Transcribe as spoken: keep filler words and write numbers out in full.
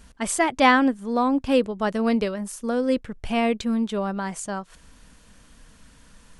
I sat down at the long table by the window and slowly prepared to enjoy myself.